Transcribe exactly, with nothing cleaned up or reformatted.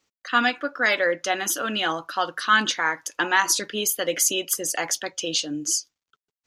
Comic book writer Dennis O'Neil called "Contract" a masterpiece that exceeds his expectations.